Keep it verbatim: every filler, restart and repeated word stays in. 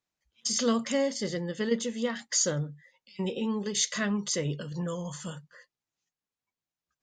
It is located in the village of Yaxham in the English county of Norfolk.